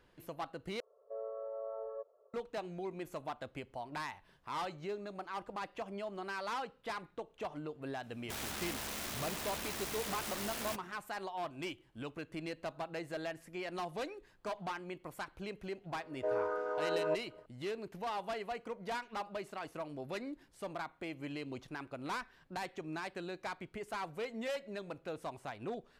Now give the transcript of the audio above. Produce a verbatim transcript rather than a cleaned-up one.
สวัสดิภีลูกเตียงมูลมีสวัสดิภีผ่องได้หายืงนึงมันเอากระบาจ่อโยมนาแล้วจำตกจ่อลูกเวลาเดมีปูตินมันก็ปีตัวตัวบัดดำนักน้องมหาแสนละอ่อนนี่ลูกประเทศนี้ตบได้เซเลนสกีนอวิงก็บานมินประสาทพลิมพลิมแบบนี้ท่าไอเลนนี่ยืงนึกว่าไว้ไว้กรุบย่างดำใบสายสรองหมู่วิงสำหรับเปวิเลมุชนามกันละได้จุ่มนายตะลือกาปิพิซาเวเยกนึงมันเตอร์สองใส่นู่